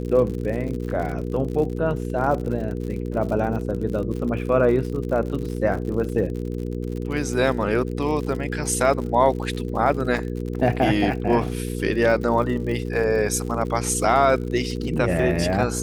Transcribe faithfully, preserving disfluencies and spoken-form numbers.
Tô bem, cara. Tô um pouco cansado, né? Tem que trabalhar nessa vida adulta, mas fora isso, tá tudo certo. E você? Pois é, mano, eu tô também cansado, mal acostumado, né? Porque, pô, feriadão ali mei- é, semana passada, desde quinta-feira descans...